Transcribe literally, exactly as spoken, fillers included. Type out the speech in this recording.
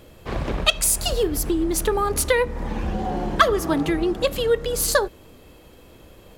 Excuse me, Mister Monster. I was wondering if you would be so